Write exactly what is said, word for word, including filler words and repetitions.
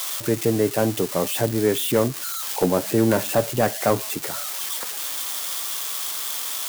pretende tanto causar diversión como hacer una sátira cáustica.